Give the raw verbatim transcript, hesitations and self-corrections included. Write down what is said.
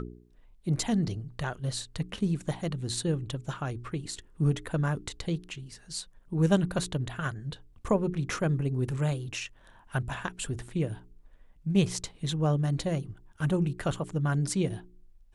intending, doubtless, to cleave the head of a servant of the high priest who had come out to take Jesus. With unaccustomed hand, probably trembling with rage, and perhaps with fear, missed his well-meant aim, and only cut off the man's ear.